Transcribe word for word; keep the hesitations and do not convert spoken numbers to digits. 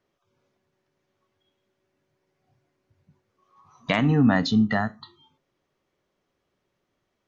Can you imagine that?